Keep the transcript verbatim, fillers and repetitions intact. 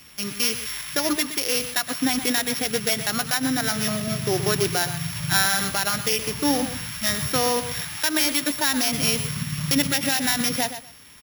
ninety. So kung fifty-eight tapos ninety natin siya ibebenta, magkano na lang yung tubo, di ba? Um, parang thirty-two. Yan. So kami dito sa amin is pinipresyohan namin siya